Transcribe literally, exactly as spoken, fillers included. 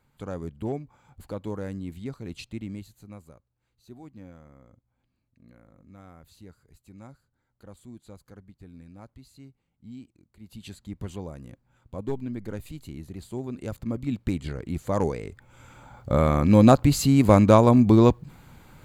устраивать дом, в который они въехали четыре месяца назад. Сегодня на всех стенах красуются оскорбительные надписи и критические пожелания. Подобными граффити изрисован и автомобиль Пейджа, и Фароэ. Но надписей вандалам было